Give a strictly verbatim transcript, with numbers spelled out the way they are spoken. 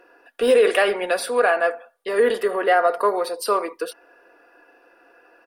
Piiril käimine suureneb ja üldjuhul jäävad kogused soovitust.